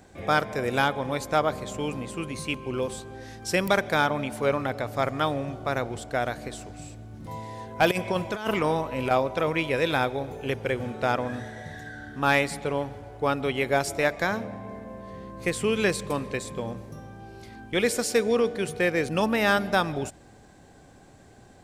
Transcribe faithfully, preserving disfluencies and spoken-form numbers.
parte del lago no estaba Jesús ni sus discípulos, se embarcaron y fueron a Cafarnaúm para buscar a Jesús. Al encontrarlo en la otra orilla del lago, le preguntaron: Maestro, ¿cuándo llegaste acá? Jesús les contestó: Yo les aseguro que ustedes no me andan buscando